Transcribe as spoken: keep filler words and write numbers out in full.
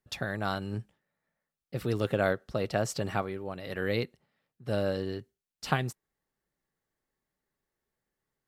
turn on, if we look at our playtest and how we would want to iterate, the times